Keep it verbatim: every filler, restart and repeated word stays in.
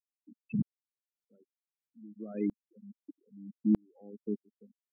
like you write and, and you do all sorts of things.